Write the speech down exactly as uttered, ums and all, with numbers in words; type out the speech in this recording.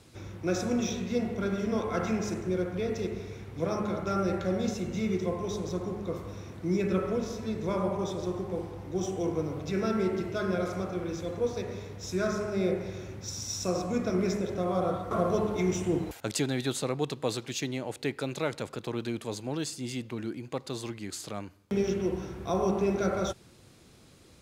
На сегодняшний день проведено одиннадцать мероприятий. В рамках данной комиссии девять вопросов закупок недропользователей, два вопроса закупок госорганов, где нами детально рассматривались вопросы, связанные со сбытом местных товаров, работ и услуг. Активно ведется работа по заключению оффтейк-контрактов, которые дают возможность снизить долю импорта с других стран. Между АО ТНК